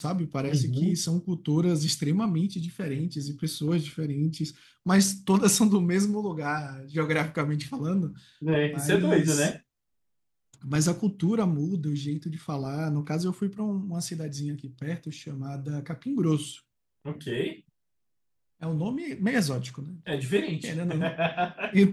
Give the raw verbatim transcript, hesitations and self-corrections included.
sabe? Parece uhum. que são culturas extremamente diferentes e pessoas diferentes, mas todas são do mesmo lugar, geograficamente falando. É, mas, isso é doido, né? Mas a cultura muda, o jeito de falar. No caso, eu fui para uma cidadezinha aqui perto chamada Capim Grosso. Ok. É um nome meio exótico, né? É diferente. É, não, não.